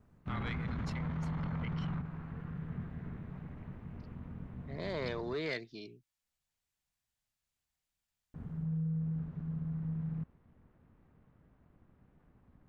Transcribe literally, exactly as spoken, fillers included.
হ্যাঁ ওই আর কি।